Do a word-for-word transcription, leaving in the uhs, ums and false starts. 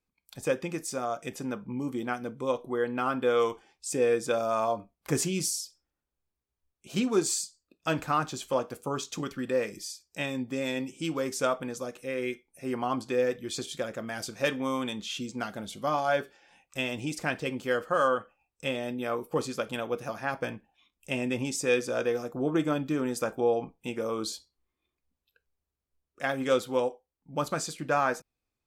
it's, I think it's uh, it's in the movie, not in the book, where Nando says, because uh, he's, he was unconscious for like the first two or three days. And then he wakes up and is like, hey, hey, your mom's dead. Your sister's got like a massive head wound and she's not going to survive. And he's kind of taking care of her. And, you know, of course, he's like, you know, what the hell happened? And then he says, uh, they're like, what are we going to do? And he's like, well, he goes, and he goes, well, once my sister dies,